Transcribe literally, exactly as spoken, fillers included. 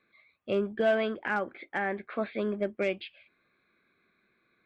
in going out and crossing the bridge.